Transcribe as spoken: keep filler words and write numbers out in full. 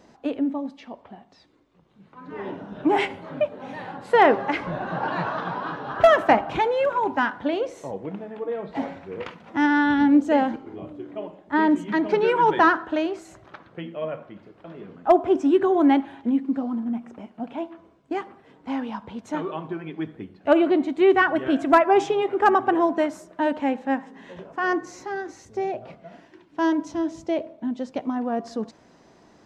It involves chocolate. So, perfect. Can you hold that, please? Oh, wouldn't anybody else like to do it? And uh, like to. Come on, and Peter, and can you hold that, please? Pete, I'll have Peter. Come here. Oh, Peter, you go on then, and you can go on in the next bit. Okay? Yeah. There we are, Peter. Oh, I'm doing it with Peter. Oh, you're going to do that with yeah. Peter, right? Roisin, you can come up and hold this. Okay, f- fantastic, fantastic. I'll just get my words sorted.